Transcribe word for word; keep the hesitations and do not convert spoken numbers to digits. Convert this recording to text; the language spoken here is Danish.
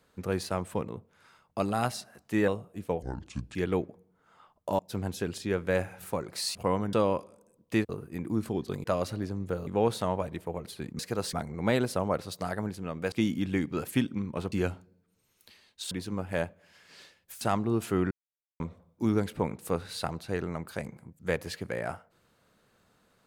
ændre i samfundet. Og Lars, det er i forhold til dialog. Og som han selv siger, hvad folk siger. Prøver man så, det er en udfordring, der også har ligesom været i vores samarbejde i forhold til, skal der mange normale samarbejder, så snakker man ligesom om, hvad sker i løbet af filmen, og så siger, så ligesom at have samlede følelser som udgangspunkt for samtalen omkring, hvad det skal være.